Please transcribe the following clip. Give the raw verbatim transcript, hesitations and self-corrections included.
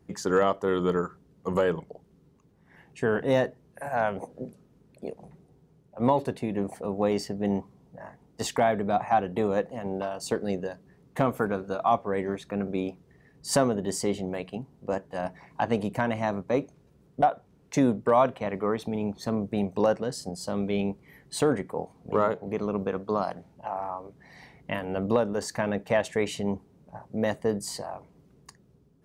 that are out there that are available? Sure. It, um, you know, a multitude of, of ways have been uh, described about how to do it, and uh, certainly the comfort of the operator is going to be some of the decision making. But uh, I think you kind of have a about two broad categories, meaning some being bloodless and some being surgical. Right. We'll get a little bit of blood. Um, and the bloodless kind of castration uh, methods, uh,